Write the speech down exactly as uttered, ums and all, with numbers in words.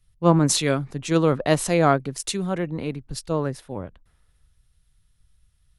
Well, monsieur, the jeweler of S A R gives two hundred eighty pistoles for it.